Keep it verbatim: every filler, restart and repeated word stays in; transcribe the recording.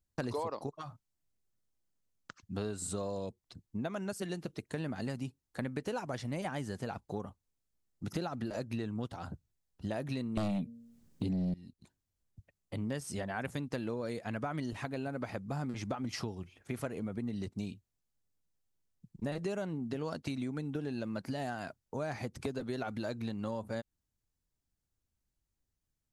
دخلت في تجاره. الكوره. بالظبط. انما الناس اللي انت بتتكلم عليها دي كانت بتلعب عشان هي عايزه تلعب كوره، بتلعب لاجل المتعه، لاجل ان ال... الناس، يعني عارف انت اللي هو ايه، انا بعمل الحاجه اللي انا بحبها، مش بعمل شغل. في فرق ما بين الاتنين. نادرا دلوقتي اليومين دول اللي لما تلاقي واحد كده بيلعب لاجل ان هو فاهم